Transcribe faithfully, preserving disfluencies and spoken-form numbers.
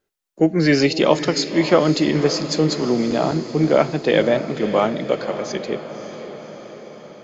Gucken Sie sich die Auftragsbücher und die Investitionsvolumina an, ungeachtet der erwähnten globalen Überkapazitäten.